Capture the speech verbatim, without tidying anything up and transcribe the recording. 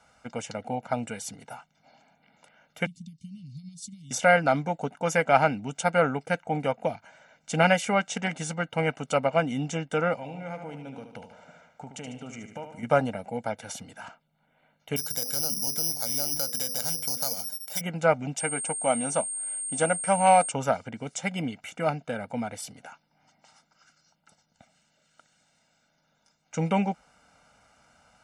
것이라고 강조했습니다. 트럼프 대표는 하마스가 이스라엘 남부 곳곳에 가한 무차별 로켓 공격과 지난해 시월 칠일 기습을 통해 붙잡아간 인질들을 억류하고 있는 것도 국제인도주의법 위반이라고 밝혔습니다. 튀르크 대표는 모든 관련자들에 대한 조사와 책임자 문책을 촉구하면서 이제는 평화와 조사 그리고 책임이 필요한 때라고 말했습니다. 중동국